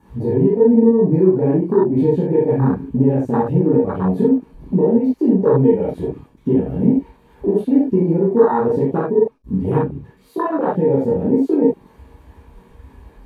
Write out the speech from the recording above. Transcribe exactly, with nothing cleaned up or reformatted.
जहिले पनि म मेरो गाडीको विशेषज्ञ कहाँ मेरा साथीहरूलाई पठाउँछु, म निश्चिन्त हुने गर्छु, किनभने उसले तिनीहरूको आवश्यकताको ध्यान स्वयं राख्ने गर्छ भने सुने।